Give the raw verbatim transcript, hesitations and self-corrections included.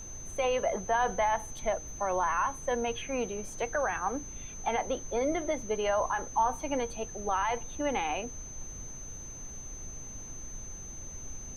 save the best tip for last, so make sure you do stick around. And at the end of this video, I'm also going to take live Q and A.